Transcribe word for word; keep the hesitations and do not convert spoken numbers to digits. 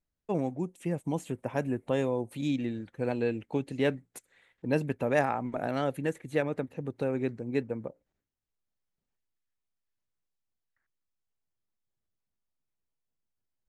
هو موجود فيها في مصر اتحاد للطايرة وفي للك- لكرة اليد. الناس بتتابعها. عم- انا في ناس كتير عامة بتحب الطايرة جدا جدا بقى.